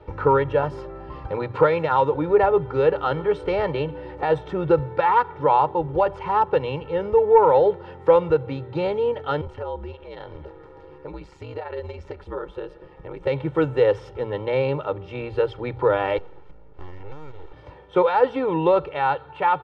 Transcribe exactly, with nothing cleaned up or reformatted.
encourage us. And we pray now that we would have a good understanding as to the backdrop of what's happening in the world from the beginning until the end. And we see that in these six verses. And we thank you for this. In the name of Jesus, we pray. So as you look at chapter